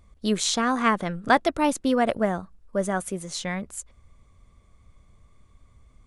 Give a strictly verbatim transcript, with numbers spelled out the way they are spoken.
"You shall have him, let the price be what it will," was Elsie's assurance.